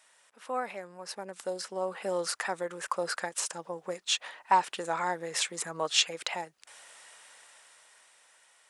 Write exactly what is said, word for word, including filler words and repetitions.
Before him was one of those low hills covered with close-cut stubble which, after the harvest, resembled shaved heads.